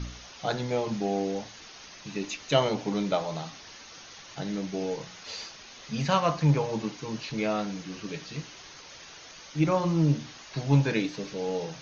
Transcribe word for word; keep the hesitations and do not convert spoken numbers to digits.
아니면 뭐 이제 직장을 고른다거나 아니면 뭐 이사 같은 경우도 좀 중요한 요소겠지? 이런 부분들에 있어서